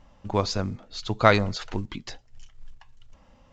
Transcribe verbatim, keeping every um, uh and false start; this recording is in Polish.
głosem, stukając w pulpit.